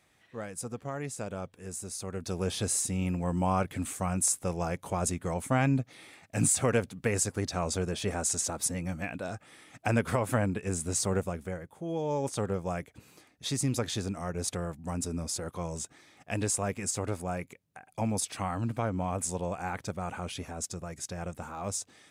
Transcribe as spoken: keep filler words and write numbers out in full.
Right. So the party setup is this sort of delicious scene where Maud confronts the like quasi-girlfriend and sort of basically tells her that she has to stop seeing Amanda. And the girlfriend is this sort of like very cool, sort of like, she seems like she's an artist or runs in those circles and just like is sort of like almost charmed by Maud's little act about how she has to like stay out of the house.